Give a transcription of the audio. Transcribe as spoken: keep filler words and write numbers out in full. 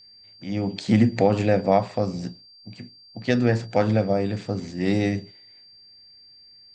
e o que ele pode levar a fazer, o que, o que a doença pode levar ele a fazer.